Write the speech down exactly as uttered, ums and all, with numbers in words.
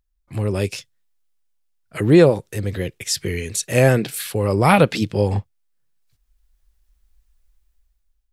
more like a real immigrant experience. And for a lot of people,